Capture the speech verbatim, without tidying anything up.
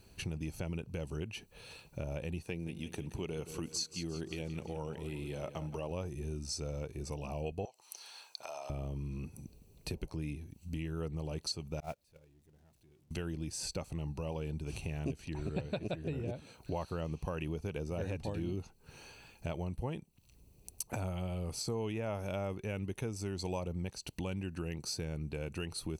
of the effeminate beverage. Uh, anything that you can put a fruit skewer in or a uh, umbrella is uh, is allowable. Um, typically, beer and the likes of that, uh, you're going to have to very least stuff an umbrella into the can if you're uh, if you're going to yeah. walk around the party with it, as very I had important. to do at one point. Uh, so yeah, uh, and because there's a lot of mixed blender drinks and uh, drinks with